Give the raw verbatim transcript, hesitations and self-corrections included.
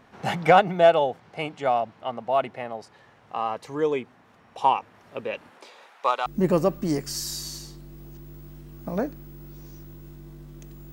the gunmetal paint job on the body panels uh, to really pop a bit. But uh, because of P X, all right.